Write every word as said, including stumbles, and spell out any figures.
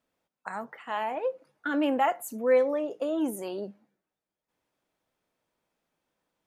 Okay. I mean, that's really easy.